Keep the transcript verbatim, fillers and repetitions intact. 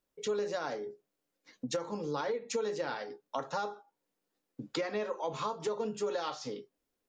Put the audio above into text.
চলে যায়, যখন লাইট চলে যায় অর্থাৎ জ্ঞানের অভাব যখন চলে আসে